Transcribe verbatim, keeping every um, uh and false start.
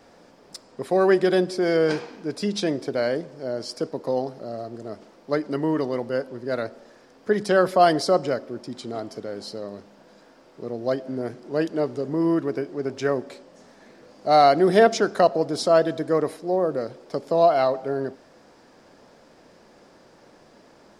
Before we get into the teaching today, as typical, uh, I'm going to lighten the mood a little bit. We've got a pretty terrifying subject we're teaching on today, so a little lighten the lighten of the mood with a, with a joke. Uh, a New Hampshire couple decided to go to Florida to thaw out during a